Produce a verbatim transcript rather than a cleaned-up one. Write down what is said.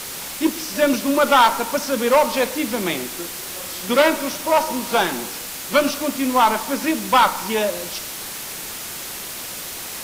E precisamos de uma data para saber objetivamente se durante os próximos anos vamos continuar a fazer debates e a